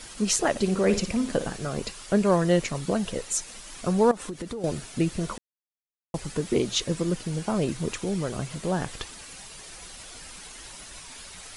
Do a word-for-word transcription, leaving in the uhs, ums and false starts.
We slept in greater comfort that night, under our Inertron blankets, and were off with the dawn, leaping quickly on top of the ridge overlooking the valley which Wilma and I had left.